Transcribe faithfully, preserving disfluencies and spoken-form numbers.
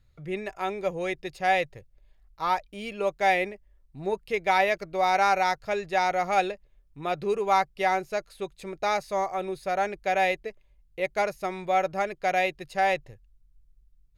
भिन्न अङ्ग होइत छथि आ ई लोकनि मुख्य गायक द्वारा राखल जा रहल मधुर वाक्यांशक सूक्ष्मता सँ अनुसरण करैत एकर सम्वर्धन करैत छथि।